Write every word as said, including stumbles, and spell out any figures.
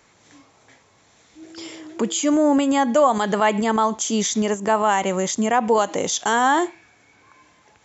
почему у меня дома два дня молчишь не разговариваешь не работаешь а